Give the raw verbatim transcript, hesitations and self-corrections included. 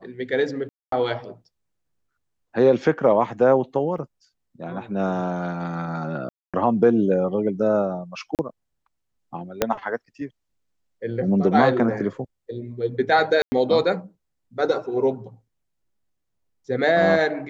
الميكانيزم بتاعها واحد. هي الفكره واحده واتطورت يعني. احنا جراهام بيل الراجل ده مشكورا عمل لنا حاجات كتير اللي ومن ضمنها كان التليفون. البتاع ده الموضوع ده بدأ في اوروبا زمان آه.